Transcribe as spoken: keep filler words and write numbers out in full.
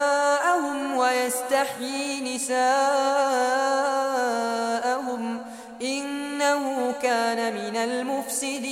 ويستحيي نساءهم إنه كان من المفسدين